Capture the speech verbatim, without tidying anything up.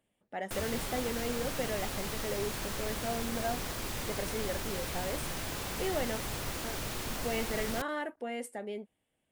Para ser honesta, yo no he ido, pero la gente que le gusta toda esa onda me parece divertido, ¿sabes? Y bueno, puedes ver el mar, puedes también